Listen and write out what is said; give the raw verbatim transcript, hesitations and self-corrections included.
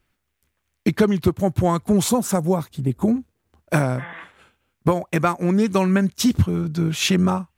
Et comme il te prend pour un con sans savoir qu'il est con, euh, bon, eh ben, on est dans le même type de schéma.